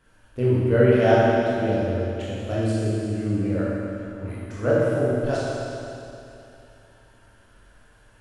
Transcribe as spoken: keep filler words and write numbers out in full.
They were very happy together till Thanksgiving drew near, when a dreadful pestilence